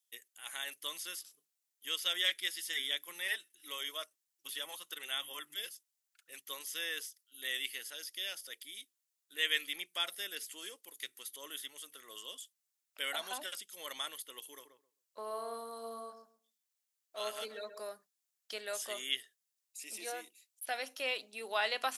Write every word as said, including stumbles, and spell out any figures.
Eh, ajá, entonces yo sabía que si seguía con él, lo iba, pues íbamos a terminar a golpes. Entonces le dije, ¿sabes qué? Hasta aquí. Le vendí mi parte del estudio porque pues todo lo hicimos entre los dos. Pero éramos Ajá. casi como hermanos, te lo juro. Oh, oh, Ajá. qué loco, qué loco. Sí, sí, sí. Yo, sí. ¿Sabes qué? Yo igual he pasado